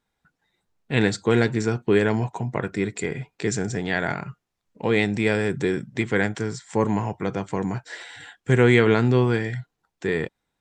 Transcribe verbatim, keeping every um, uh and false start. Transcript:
En la escuela quizás pudiéramos compartir que, que se enseñara hoy en día de, de diferentes formas o plataformas. Pero y hablando de, de